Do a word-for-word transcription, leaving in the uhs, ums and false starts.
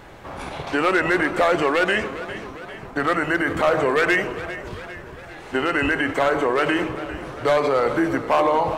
They know they laid the tithes already. They know they laid the tithes already. They know they laid the tithes already. That's uh, this is the parlor.